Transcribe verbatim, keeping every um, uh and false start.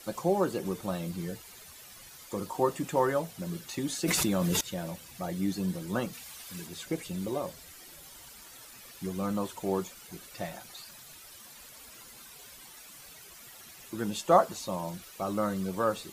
the chords that we're playing here, go to chord tutorial number two sixty on this channel by using the link in the description below. You'll learn those chords with tabs. We're going to start the song by learning the verses.